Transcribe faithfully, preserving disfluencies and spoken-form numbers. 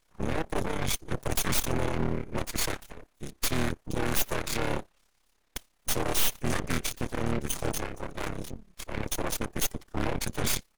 Natomiast poczęstowałem Matysiaka i ci to jest tak, że coraz lepiej ci te treningi wchodzą w organizm, one coraz lepiej skutkują, czy też